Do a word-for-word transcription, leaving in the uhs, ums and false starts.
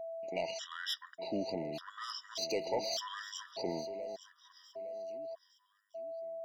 nach Kuchen. Der Kopf zum